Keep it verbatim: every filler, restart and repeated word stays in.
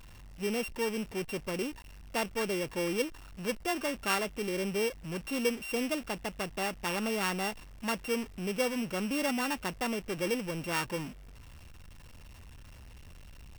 யுனெஸ்கோவின் கூற்றுப்படி தற்போதைய கோயில் குப்தர்கள் காலத்திலிருந்து முற்றிலும் செங்கல் கட்டப்பட்ட பழமையான மற்றும் மிகவும் கம்பீரமான கட்டமைப்புகளில் ஒன்றாகும்.